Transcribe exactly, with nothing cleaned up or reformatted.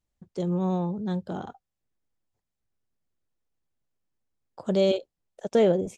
でも、なんか、これ、例えばです